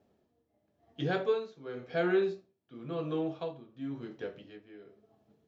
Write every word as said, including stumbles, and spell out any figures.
It happens when parents do not know how to deal with their behaviour.